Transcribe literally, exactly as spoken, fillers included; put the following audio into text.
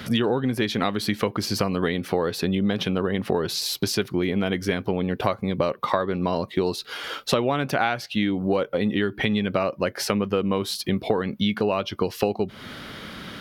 Your organization obviously focuses on the rainforest, and you mentioned the rainforest specifically in that example when you're talking about carbon molecules. So I wanted to ask you what, in your opinion, about like some of the most important ecological focal